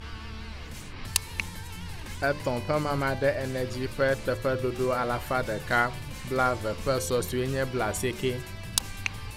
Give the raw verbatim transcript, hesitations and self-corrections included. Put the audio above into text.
Eton ƒe mamade enedzi ƒe teƒe dodo alafa ɖeka blave ƒe sɔsɔe nye blaseke.